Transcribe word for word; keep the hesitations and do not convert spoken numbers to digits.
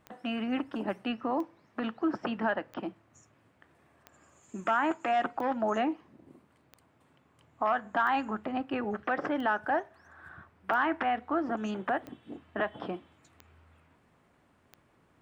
अपनी रीढ़ की हड्डी को बिल्कुल सीधा रखें। बाएं पैर को मोड़ें और दाएं घुटने के ऊपर से लाकर बाएं पैर को ज़मीन पर रखें।